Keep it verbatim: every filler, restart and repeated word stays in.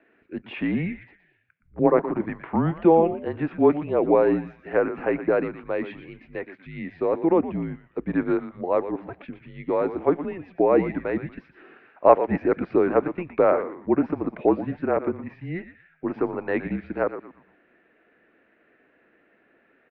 achieved, what I could have improved on, and just working out ways how to take that information into next year. So I thought I'd do a bit of a live reflection for you guys and hopefully inspire you to maybe just, after this episode, have a think back. What are some of the positives that happened this year? What are some of the negatives that happened?